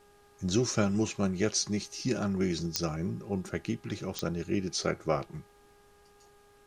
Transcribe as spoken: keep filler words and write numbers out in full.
Insofern muss man jetzt nicht hier anwesend sein und vergeblich auf seine Redezeit warten.